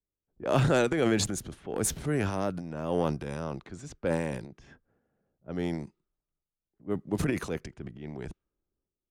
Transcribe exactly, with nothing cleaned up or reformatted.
Yeah, I think I mentioned this before. It's pretty hard to nail one down because this band, I mean, we're we're pretty eclectic to begin with.